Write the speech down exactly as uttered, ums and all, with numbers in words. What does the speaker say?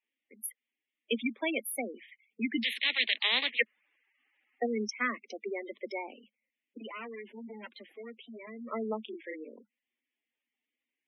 If you play it safe, you could discover that all of your are intact at the end of the day. The hours leading up to four p.m. are lucky for you.